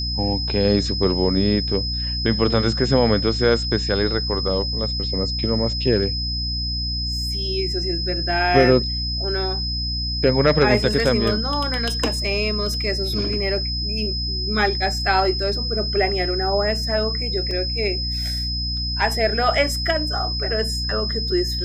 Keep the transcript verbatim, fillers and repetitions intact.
Ok, súper bonito. Lo importante es que ese momento sea especial y recordado con las personas que uno más quiere. Sí, eso sí es verdad. Pero Uno tengo una a pregunta veces que decimos, también, no, no nos casemos, que eso es un dinero y- mal gastado y todo eso, pero planear una boda es algo que yo creo que hacerlo es cansado, pero es algo que tú disfrutas.